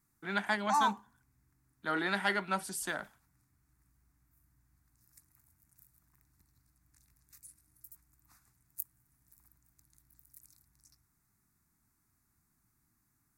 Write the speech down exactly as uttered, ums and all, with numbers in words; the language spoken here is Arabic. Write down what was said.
لقينا حاجة مثلا، اه لو لقينا حاجة بنفس السعر.